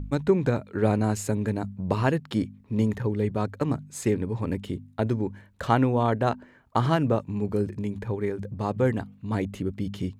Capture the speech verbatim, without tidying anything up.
ꯃꯇꯨꯡꯗ ꯔꯥꯅꯥ ꯁꯪꯒꯥꯅ ꯚꯥꯔꯠꯀꯤ ꯅꯤꯡꯊꯧ ꯂꯩꯕꯥꯛ ꯑꯃ ꯁꯦꯝꯅꯕ ꯍꯣꯠꯅꯈꯤ, ꯑꯗꯨꯕꯨ ꯈꯥꯅꯨꯋꯥꯗ ꯑꯍꯥꯟꯕ ꯃꯨꯘꯜ ꯅꯤꯡꯊꯧꯔꯦꯜ ꯕꯥꯕꯔꯅ ꯃꯥꯏꯊꯤꯕ ꯄꯤꯈꯤ꯫